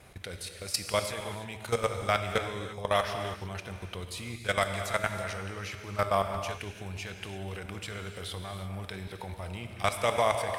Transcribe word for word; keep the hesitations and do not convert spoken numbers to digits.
Situația economică la nivelul orașului o cunoaștem cu toții, de la înghețarea angajărilor și până la încetul cu încetul reducere de personal în multe dintre companii. Asta va afecta